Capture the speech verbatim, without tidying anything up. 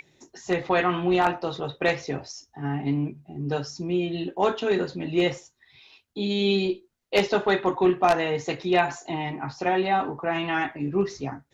se fueron muy altos los precios uh, en, en dos mil ocho y dos mil diez. Y esto fue por culpa de sequías en Australia, Ucrania y Rusia.